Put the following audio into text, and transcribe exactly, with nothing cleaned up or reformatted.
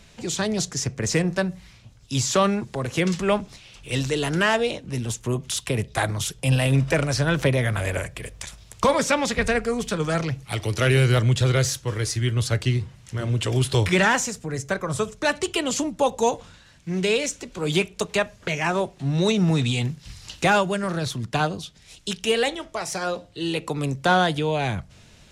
Varios años que se presentan y son, por ejemplo, el de la nave de los productos queretanos en la Internacional Feria Ganadera de Querétaro. ¿Cómo estamos, secretario? Qué gusto saludarle. Al contrario, Edgar, muchas gracias por recibirnos aquí. Me da mucho gusto. Gracias por estar con nosotros. Platíquenos un poco de este proyecto que ha pegado muy, muy bien, que ha dado buenos resultados y que el año pasado le comentaba yo a,